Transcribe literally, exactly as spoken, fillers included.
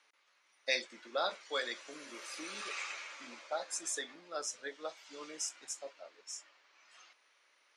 El titular puede conducir un taxi según las regulaciones estatales.